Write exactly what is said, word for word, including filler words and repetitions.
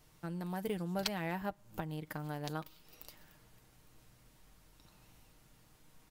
அந்த மாதிரி ரொம்பவே அழகாக பண்ணியிருக்காங்க அதெல்லாம்.